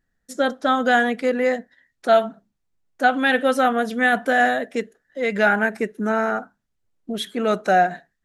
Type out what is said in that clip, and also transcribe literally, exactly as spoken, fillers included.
करता हूँ गाने के लिए, तब तब मेरे को समझ में आता है कि ये गाना कितना मुश्किल होता है।